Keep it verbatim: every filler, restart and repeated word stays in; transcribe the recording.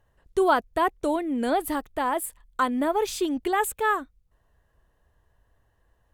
तू आत्ता तोंड न झाकताच अन्नावर शिंकलास का?